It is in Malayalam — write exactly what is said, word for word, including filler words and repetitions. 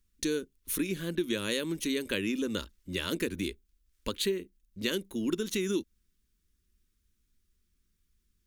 ഫ്രീ ഹാൻഡ് വ്യായാമം ചെയ്യാൻ കഴിയില്ലെന്നാ ഞാൻ കരുതിയേ, പക്ഷേ ഞാൻ കൂടുതൽ ചെയ്തു.